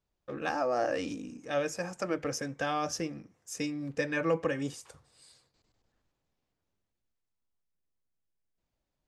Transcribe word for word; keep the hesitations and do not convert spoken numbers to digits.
Hablaba y a veces hasta me presentaba sin, sin tenerlo previsto.